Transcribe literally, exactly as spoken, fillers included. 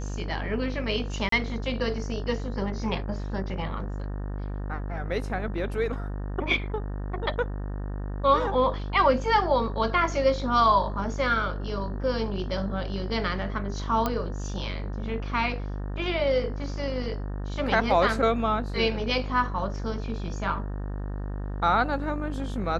起的。如果是没钱，那就是最多就是一个宿舍或者是两个宿舍这个样子。哎呀，没钱就别追了。我我哎，我记得我我大学的时候好像有个女的和有一个男的，他们超有钱，就是开就是就是就是每天上开豪车吗？对，每天开豪车去学校。啊，那他们是什么？